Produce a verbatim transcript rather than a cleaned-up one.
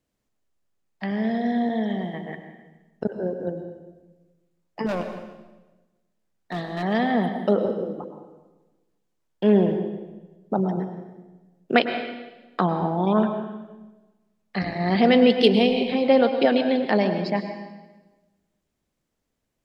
อ่าเออเออเออเอออ่าเออเออเออว่ะอืมประมาณนั้นไม่อ๋ออ่าให้มันมีกลิ่นให้ให้ได้รสเปรี้ยวนิดนึงอะไรอย่างงี้ใช่